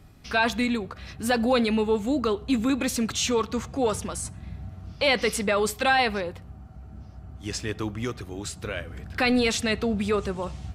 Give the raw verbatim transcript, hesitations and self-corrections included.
Каждый люк, загоним его в угол и выбросим к черту в космос. Это тебя устраивает? Если это убьет его, устраивает. Конечно, это убьет его.